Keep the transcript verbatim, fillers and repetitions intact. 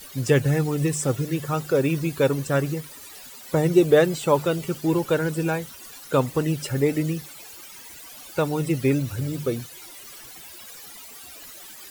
जॾहिं मुंहिंजे सभिनी खां क़रीबी कर्मचारीअ पंहिंजे ॿियनि शौक़नि खे पूरो करण जे लाइ कंपनी छॾे ॾिनी, त मुंहिंजी दिलि भॼी पई।